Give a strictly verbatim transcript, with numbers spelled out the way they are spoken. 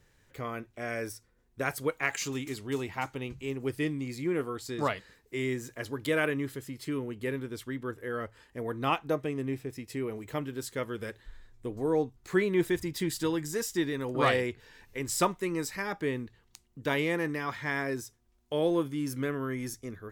Con as that's what actually is really happening in within these universes. Right. Is as we get out of New fifty-two and we get into this rebirth era and we're not dumping the New fifty-two and we come to discover that the world pre-New fifty-two still existed in a way, right. and something has happened. Diana now has all of these memories in her